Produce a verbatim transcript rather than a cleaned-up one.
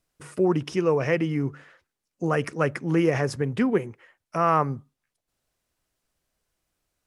forty kilo ahead of you, like, like Leah has been doing. Um,